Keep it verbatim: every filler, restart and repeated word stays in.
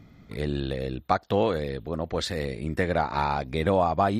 El, el pacto, eh, bueno, pues eh, integra a Geroa Bai